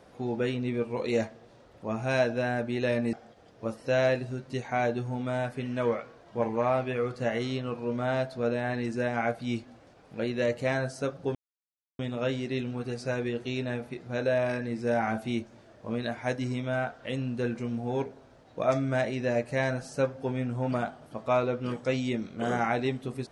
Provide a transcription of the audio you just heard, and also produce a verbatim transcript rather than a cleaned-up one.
كوبين بالرؤية، وهذا بلا نزاع. والثالث اتحادهما في النوع، والرابع تعيين الرماة ولا نزاع فيه. وإذا كان السبق من غير المتسابقين فلا نزاع فيه، ومن أحدهما عند الجمهور. وأما إذا كان السبق منهما فقال ابن القيم: ما علمت في